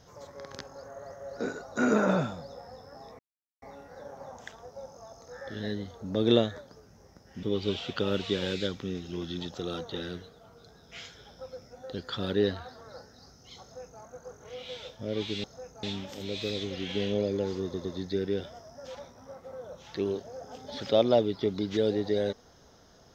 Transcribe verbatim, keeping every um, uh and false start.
जी बगला दोस्त शिकार च आया तो अपनी रोजी की तलाश च आया तो खा रहा हर एक अलग अलग रोजी देने वाला अलग रोजी दे रहा तो सटाला बीजा